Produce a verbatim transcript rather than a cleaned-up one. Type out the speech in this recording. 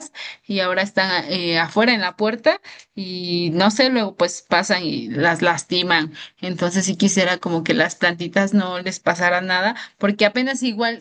y ahora están eh, afuera en la puerta y no sé, luego pues pasan y las lastiman. Entonces sí quisiera como que las plantitas no les pasara nada, porque apenas igual